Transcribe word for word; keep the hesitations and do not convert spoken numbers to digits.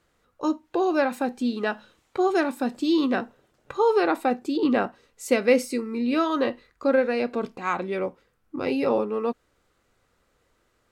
Oh, povera Fatina, povera Fatina, povera Fatina! Se avessi un milione correrei a portarglielo, ma io non ho